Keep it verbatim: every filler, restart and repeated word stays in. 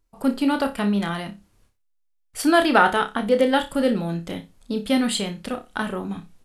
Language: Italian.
Ho continuato a camminare. Sono arrivata a Via dell'Arco del Monte, in pieno centro, a Roma.